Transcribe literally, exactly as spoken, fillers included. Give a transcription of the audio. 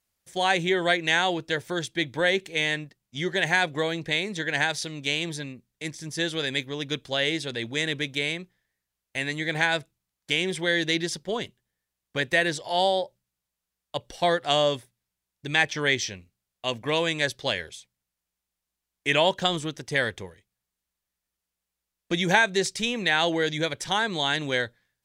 fly here right now with their first big break, and you're going to have growing pains. You're going to have some games and instances where they make really good plays or they win a big game, and then you're going to have games where they disappoint. But that is all a part of the maturation of growing as players. It all comes with the territory. But you have this team now where you have a timeline where